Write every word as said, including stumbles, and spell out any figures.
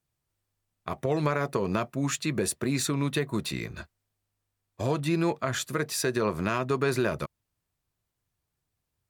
A polmaratón na púšti bez prísunu tekutín. Hodinu a štvrť sedel v nádobe s ľadom.